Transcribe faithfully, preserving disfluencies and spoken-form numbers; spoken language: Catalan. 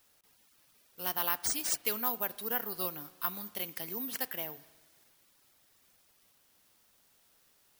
La de l'absis té una obertura rodona amb un trencallums de creu.